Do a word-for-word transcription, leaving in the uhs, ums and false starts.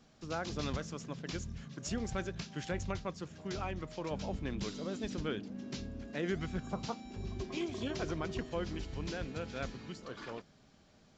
sagen, sondern weißt du, was du noch vergisst? Beziehungsweise, du steigst manchmal zu früh ein, bevor du auf Aufnehmen drückst, aber das ist nicht so wild. Ey, wir befinden... Also manche Folgen nicht wundern, ne? Da begrüßt euch Cloud.